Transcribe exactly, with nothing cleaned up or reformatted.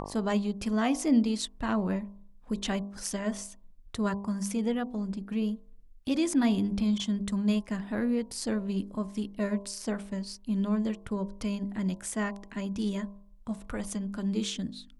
So by utilizing this power, which I possess to a considerable degree, it is my intention to make a hurried survey of the Earth's surface in order to obtain an exact idea of present conditions.